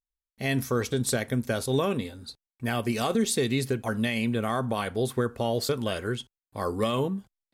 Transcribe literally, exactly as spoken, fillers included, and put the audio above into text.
and First and Second Thessalonians. Now the other cities that are named in our Bibles where Paul sent letters are Rome,